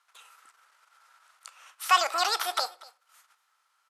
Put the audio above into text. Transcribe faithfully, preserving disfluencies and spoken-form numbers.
Салют, не рви цветы.